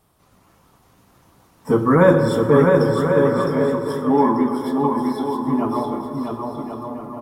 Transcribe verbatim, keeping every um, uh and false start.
The bread is a bread is a bread is a bread is a bread is a bread is a bread is a bread